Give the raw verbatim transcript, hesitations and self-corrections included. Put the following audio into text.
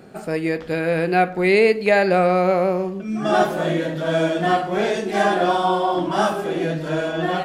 Feuilleton à pouet de galant, ma feuilleton à pouet de galant, ma feuilleton à